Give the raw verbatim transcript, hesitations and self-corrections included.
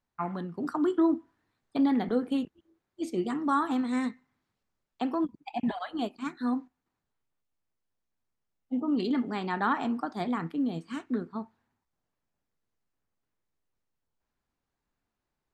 Đầu mình cũng không biết luôn. Cho nên là đôi khi cái sự gắn bó em ha, em có nghĩ là em đổi nghề khác hông? Em có nghĩ là một ngày nào đó em có thể làm cái nghề khác được hông?